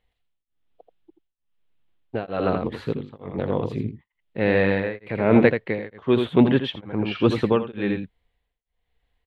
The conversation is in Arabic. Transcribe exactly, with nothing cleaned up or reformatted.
لا لا لا، مارسيلو طبعا لاعب عظيم. آه كان عندك آه، كروس مودريتش، ما كانش وصل برضه